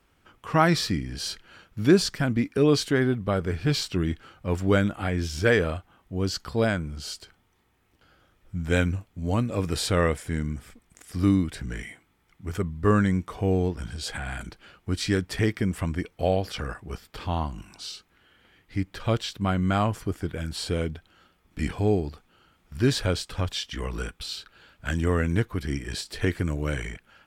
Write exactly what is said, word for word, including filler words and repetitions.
Crises. This can be illustrated by the history of when Isaiah was cleansed. Then one of the seraphim flew to me, with a burning coal in his hand, which he had taken from the altar with tongs. He touched my mouth with it and said, Behold, this has touched your lips, and your iniquity is taken away,